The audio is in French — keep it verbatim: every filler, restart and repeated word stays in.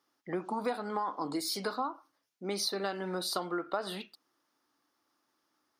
Le Gouvernement en décidera, mais cela ne me semble pas utile.